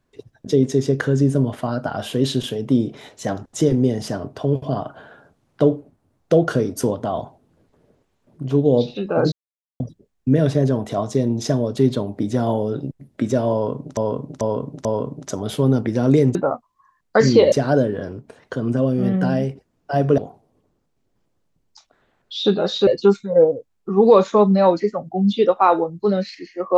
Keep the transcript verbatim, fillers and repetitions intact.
这这些科技这么发达，随时随地想见面、想通话都都可以做到。如果是的，没有现在这种条件，像我这种比较比较呃呃呃怎么说呢，比较恋而且家的人，可能在外面嗯。待待不了。是的，是的，就是如果说没有这种工具的话，我们不能实时和